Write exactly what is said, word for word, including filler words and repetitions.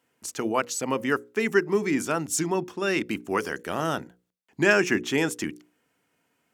to watch some of your favorite movies on Xumo Play before they're gone. Now's your chance to